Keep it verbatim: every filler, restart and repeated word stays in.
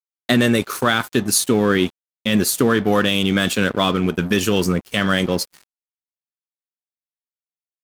and then they crafted the story and the storyboarding, and you mentioned it, Robin, with the visuals and the camera angles.